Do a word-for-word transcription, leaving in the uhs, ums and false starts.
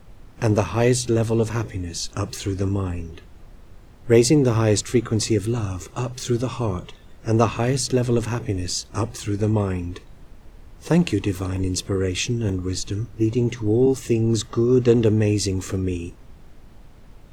and the highest level of happiness up through the mind, raising the highest frequency of love up through the heart and the highest level of happiness up through the mind. Thank you, divine inspiration and wisdom, leading to all things good and amazing for me.